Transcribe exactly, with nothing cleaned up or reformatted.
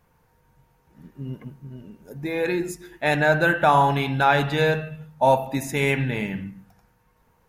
There is another town in Niger of the same name.